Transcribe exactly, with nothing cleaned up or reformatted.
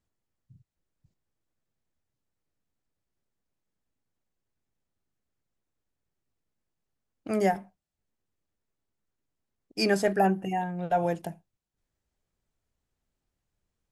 Ya. Y no se plantean la vuelta.